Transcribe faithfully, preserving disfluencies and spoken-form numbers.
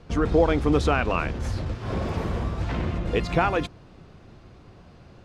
Reporting from the sidelines. It's college